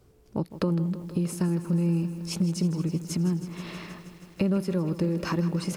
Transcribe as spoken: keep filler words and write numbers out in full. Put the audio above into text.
어떤 일상을 보내시는진 모르겠지만 에너지를 얻을 다른 곳이